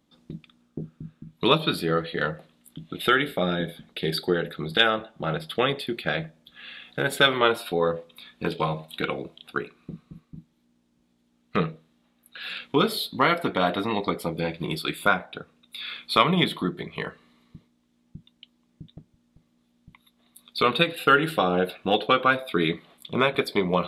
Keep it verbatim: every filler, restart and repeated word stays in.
We're left with zero here. The thirty-five k squared comes down, minus twenty-two k, and then seven minus four is, well, good old three. Hmm. Well, this, right off the bat, doesn't look like something I can easily factor. So I'm going to use grouping here. So I'm going to take thirty-five, multiply by three, and that gets me one